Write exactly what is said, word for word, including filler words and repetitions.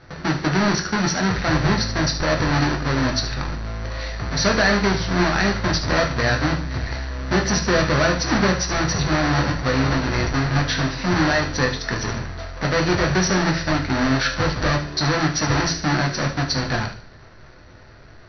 Und Beginn des Krieges angefangen, Hilfstransporte in die Ukraine zu fahren. Es sollte eigentlich nur ein Transport werden. Jetzt ist er bereits über zwanzig Mal in der Ukraine gewesen und hat schon viel Leid selbst gesehen. Dabei geht er bis an die Frontlinie und spricht dort sowohl mit Zivilisten als auch mit Soldaten.